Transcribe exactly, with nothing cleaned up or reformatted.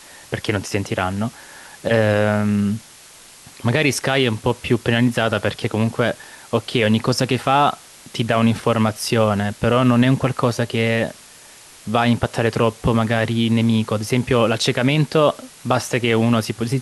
perché non ti sentiranno. Ehm, magari Sky è un po' più penalizzata perché comunque, ok, ogni cosa che fa ti dà un'informazione, però non è un qualcosa che va a impattare troppo magari il nemico. Ad esempio l'accecamento, basta che uno si, posi-